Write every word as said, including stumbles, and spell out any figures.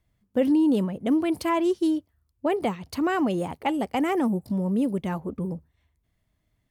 birni ne mai ɗimbin tarihi wanda ta mamaye aƙalla ƙananan hukumomi guda huɗu.